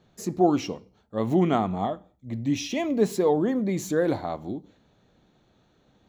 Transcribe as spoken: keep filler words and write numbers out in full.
סיפור ראשון. רב הונא אמר, קדישים דשעורים דישראל הבו,